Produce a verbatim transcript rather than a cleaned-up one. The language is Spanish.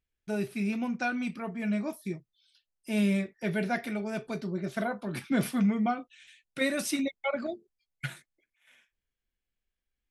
decidí montar mi propio negocio. Eh, es verdad que luego después tuve que cerrar porque me fue muy mal, pero sin embargo